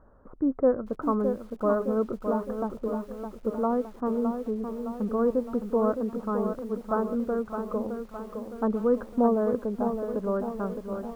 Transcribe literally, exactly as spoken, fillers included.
Speaker of the Commons wore a robe of black satin, with large hanging sleeves, embroidered before and behind with Brandenburgs of gold, and a wig smaller than that of the Lord Chancellor.